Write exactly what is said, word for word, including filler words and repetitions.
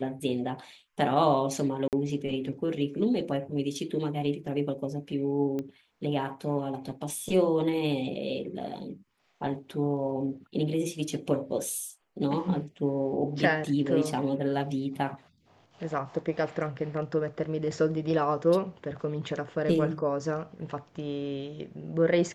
l'azienda, però insomma lo usi per il tuo curriculum e poi come dici tu magari ti trovi qualcosa più legato alla tua passione, il- al tuo, in inglese si dice purpose, no? Al tuo obiettivo, Certo. diciamo, della vita. Esatto, più che altro anche intanto mettermi dei soldi di lato per cominciare a fare Sì, qualcosa. Infatti vorrei